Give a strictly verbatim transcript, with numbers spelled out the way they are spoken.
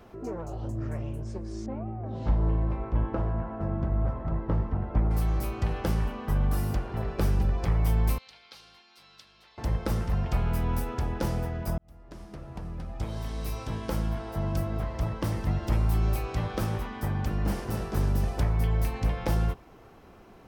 We're all grains of sand.